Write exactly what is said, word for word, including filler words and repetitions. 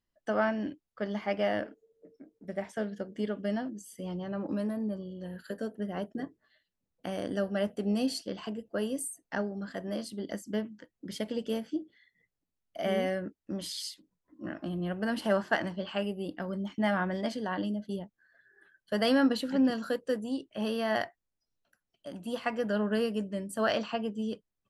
طبعا كل حاجة بتحصل بتقدير ربنا، بس يعني أنا مؤمنة إن الخطط بتاعتنا آه، لو مرتبناش للحاجة كويس أو ما خدناش بالأسباب بشكل كافي، مم. آه، مش يعني ربنا مش هيوفقنا في الحاجة دي، أو إن احنا ما عملناش اللي علينا فيها. فدايما بشوف إن أكيد. الخطة دي هي دي حاجة ضرورية جدا، سواء الحاجة دي